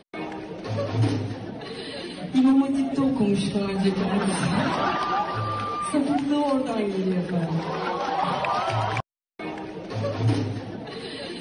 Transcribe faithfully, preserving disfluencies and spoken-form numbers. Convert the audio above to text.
İmam Hatip'te okumuş daha önce kendisi. Sapıklığı oradan geliyor efendim.